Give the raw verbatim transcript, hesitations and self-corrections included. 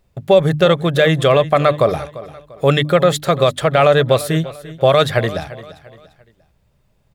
କୂପ ଭିତରକୁ ଯାଇ ଜଳପାନ କଲା ଓ ନିକଟସ୍ଥ ଗଛ ଡାଳରେ ବସି ପର ଝାଡ଼ିଲା।